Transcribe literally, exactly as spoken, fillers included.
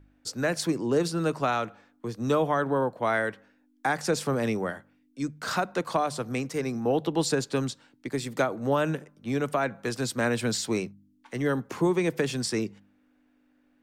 NetSuite lives in the cloud with no hardware required, access from anywhere. You cut the cost of maintaining multiple systems because you've got one unified business management suite, and you're improving efficiency